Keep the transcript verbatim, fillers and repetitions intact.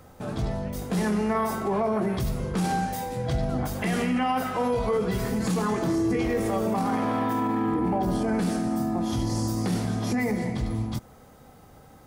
I'm not worried. I am not overly concerned with the status of my emotions. Oh, she's changing.